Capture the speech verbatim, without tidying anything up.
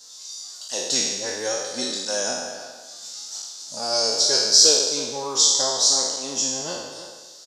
Had two heavy up to get to that. Uh, it's got the seventeen horse Kawasaki engine in it.